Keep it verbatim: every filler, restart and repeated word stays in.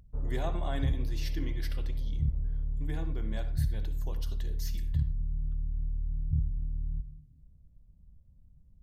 Wir haben eine in sich stimmige Strategie und wir haben bemerkenswerte Fortschritte erzielt.